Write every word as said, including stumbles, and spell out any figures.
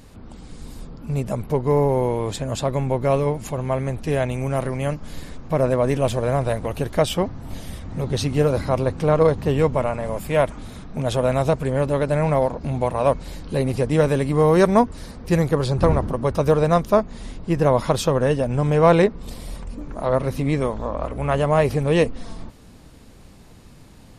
ni tampoco se nos ha convocado formalmente a ninguna reunión para debatir las ordenanzas. En cualquier caso, lo que sí quiero dejarles claro es que yo, para negociar unas ordenanzas, primero tengo que tener una, un borrador. La iniciativa es del equipo de gobierno, tienen que presentar unas propuestas de ordenanzas y trabajar sobre ellas. No me vale haber recibido alguna llamada diciendo, oye,